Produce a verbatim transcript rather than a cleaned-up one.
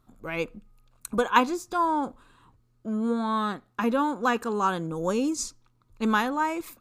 right? But I just don't want, I don't like a lot of noise in my life.